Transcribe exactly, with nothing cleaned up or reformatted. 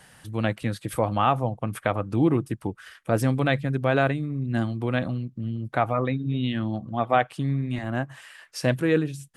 os bonequinhos que formavam quando ficava duro, tipo, fazia um bonequinho de bailarina, um, bone... um, um cavalinho, uma vaquinha, né? Sempre eles